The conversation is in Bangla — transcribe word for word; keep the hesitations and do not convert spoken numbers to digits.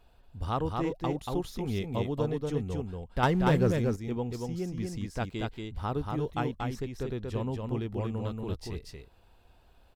ভারতে আউটসোর্সিং এ অবদানের জন্য টাইম ম্যাগাজিন এবং সিএনবিসি তাকে ভারতীয় আইটি সেক্টরের জনক বলে বর্ণনা করেছে।